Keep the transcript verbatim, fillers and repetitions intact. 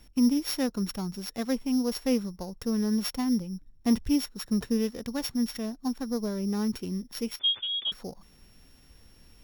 In these circumstances everything was favourable to an understanding, and peace was concluded at Westminster on February nineteenth sixty-four.